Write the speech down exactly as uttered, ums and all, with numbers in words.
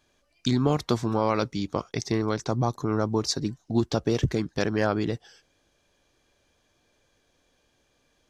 Il morto fumava la pipa e teneva il tabacco in una borsa di guttaperca impermeabile.